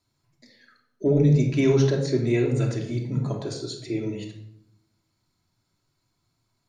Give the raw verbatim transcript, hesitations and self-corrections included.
Ohne die geostationären Satelliten kommt das System nicht.